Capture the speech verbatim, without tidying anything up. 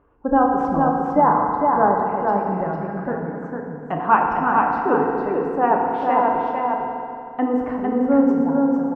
Without the smallest doubt, Dud had taken down her curtains, and high, and high, too, to the savage, shabby, shabby, and was cutting roses.